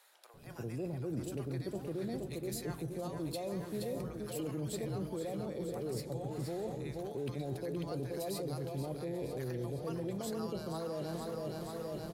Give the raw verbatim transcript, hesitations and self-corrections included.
El problema de lo que nosotros queremos es que sea juzgado en Chile por lo que nosotros consideramos el participó como autor intelectual del asesinato de Jaime Guzmán, un personaje de